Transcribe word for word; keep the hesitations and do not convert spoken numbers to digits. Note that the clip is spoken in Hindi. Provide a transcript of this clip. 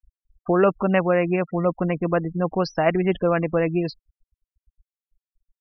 फॉलो अप करने पड़ेगी। फॉलो अप करने के बाद इन लोग को साइट विजिट करवानी पड़ेगी।